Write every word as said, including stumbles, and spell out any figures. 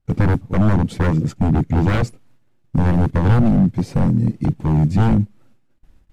которые во многом связаны с книгой «Экклезиаст», но не по времени написания и по идеям,